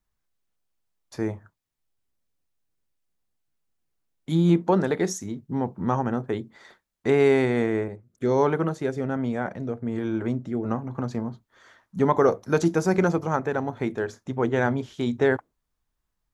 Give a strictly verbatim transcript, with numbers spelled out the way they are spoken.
Sí. Y ponele que sí, mo- más o menos ahí. Eh, yo le conocí así a una amiga en dos mil veintiuno, nos conocimos. Yo me acuerdo, lo chistoso es que nosotros antes éramos haters, tipo, ella era mi hater.